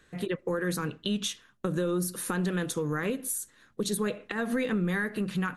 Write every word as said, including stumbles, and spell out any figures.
executive orders on each of those fundamental rights, which is why every American cannot